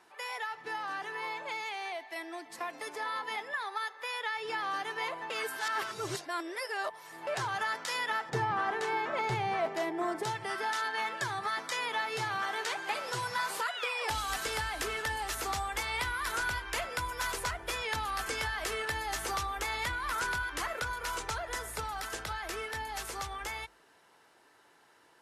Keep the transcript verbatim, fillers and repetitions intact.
तेरा प्यार वे तेनू छड़ जावे नवा तेरा यार वे सानू दन गो यारा तेरा प्यार वे तेनू छड़ जावे नवा तेरा यार वे तेनू ना साडी याद आई वे सोहणिया तेनू ना साडी याद आई वे सोहणिया मैं रो रो बरसात पाई वे सोहणे।